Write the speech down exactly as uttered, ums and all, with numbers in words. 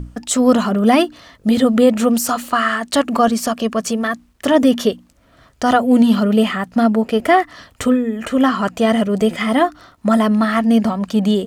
चोरहरूलाई मेरो बेडरुम सफाचट गरिसकेपछि मात्र देखेँ, तर उनीहरूले हातमा बोकेका ठुलठुला हतियारहरू देखाएर मलाई मार्ने धम्की दिए।